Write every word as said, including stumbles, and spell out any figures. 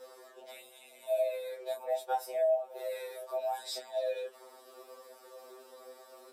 de un espacio de cómo es el